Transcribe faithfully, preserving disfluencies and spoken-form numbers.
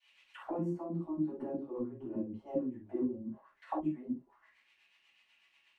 trois cent trente-quatre rue de la Bielle du Pérou, trente-huit,